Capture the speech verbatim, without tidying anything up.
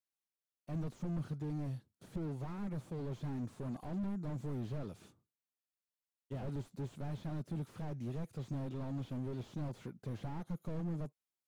En dat sommige dingen veel waardevoller zijn voor een ander dan voor jezelf. Ja, dus, dus wij zijn natuurlijk vrij direct als Nederlanders en willen snel ter zake komen. Wat